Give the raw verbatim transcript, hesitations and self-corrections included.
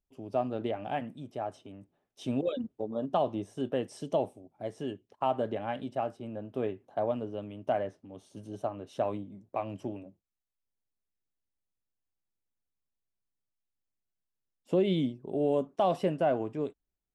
主张的两岸一家亲，请问我们到底是被吃豆腐，还是他的两岸一家亲能对台湾的人民带来什么实质上的效益与帮助呢？所以我到现在我就